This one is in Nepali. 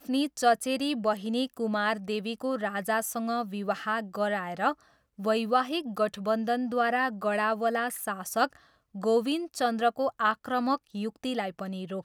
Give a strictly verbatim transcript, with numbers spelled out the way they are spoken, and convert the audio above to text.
आफ्नी चचेरी बहिनी कुमारदेवीको राजासँग विवाह गराएर वैवाहिक गठबन्धनद्वारा गडावला शासक गोविन्दचन्द्रको आक्रामक युक्तिलाई पनि रोके।